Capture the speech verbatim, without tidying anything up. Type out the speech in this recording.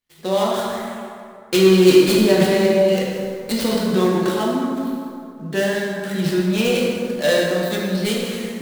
noir et il y avait une sorte d'hologramme d'un prisonnier euh, dans ce musée.